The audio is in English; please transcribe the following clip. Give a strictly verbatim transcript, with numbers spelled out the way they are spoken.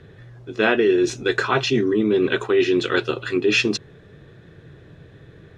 That is, the Cauchy-Riemann equations are the conditions